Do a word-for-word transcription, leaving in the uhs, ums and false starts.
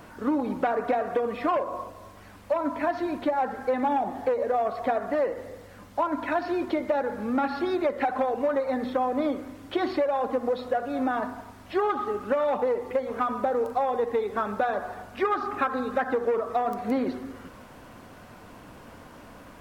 روی برگردان شد. آن کسی که از امام اعراض کرده، آن کسی که در مسیر تکامل انسانی که صراط مستقیم است، جز راه پیغمبر و آل پیغمبر، جز حقیقت قرآن نیست.